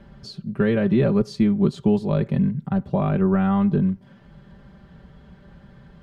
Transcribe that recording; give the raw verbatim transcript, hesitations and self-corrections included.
It's a great idea. Let's see what school's like. And I applied around, and